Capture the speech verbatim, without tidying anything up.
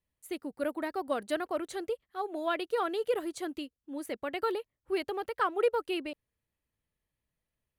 ସେ କୁକୁରଗୁଡ଼ାକ ଗର୍ଜନ କରୁଛନ୍ତି ଆଉ ମୋ ଆଡ଼ିକି ଅନେଇକି ରହିଛନ୍ତି । ମୁଁ ସେପଟେ ଗଲେ ହୁଏତ ମତେ କାମୁଡ଼ିପକେଇବେ ।